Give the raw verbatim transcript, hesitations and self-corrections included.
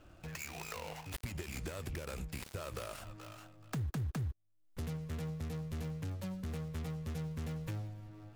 veintiuno. Fidelidad garantizada.